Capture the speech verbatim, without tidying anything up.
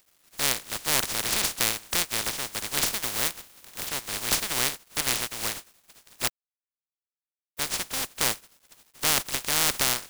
Innanzitutto va applicata